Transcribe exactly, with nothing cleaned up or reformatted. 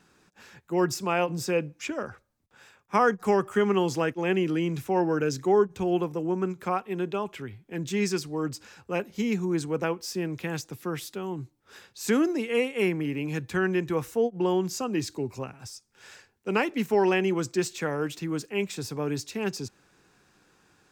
Gord smiled and said, "Sure." Hardcore criminals like Lenny leaned forward as Gord told of the woman caught in adultery, and Jesus' words, "Let he who is without sin cast the first stone." Soon the A A meeting had turned into a full-blown Sunday school class. The night before Lenny was discharged, he was anxious about his chances.